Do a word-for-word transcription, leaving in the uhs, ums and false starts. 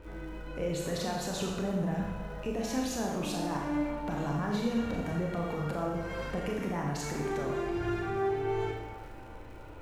És deixar-se sorprendre i deixar-se arrossegar per la màgia, però també pel control d'aquest gran escriptor.